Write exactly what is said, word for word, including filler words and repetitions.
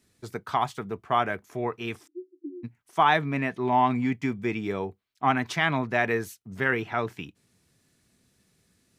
is the cost of the product for a five minute long YouTube video on a channel that is very healthy.